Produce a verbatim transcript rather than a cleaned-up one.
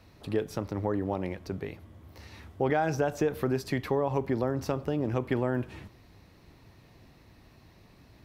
to get something where you're wanting it to be. Well guys, that's it for this tutorial. Hope you learned something and hope you learned